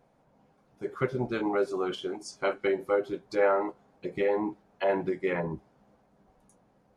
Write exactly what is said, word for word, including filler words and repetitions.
The Crittenden resolutions have been voted down again and again.